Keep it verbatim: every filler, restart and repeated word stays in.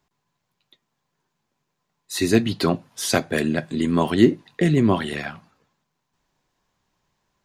Ses habitants s'appellent les Moriers et les Morières.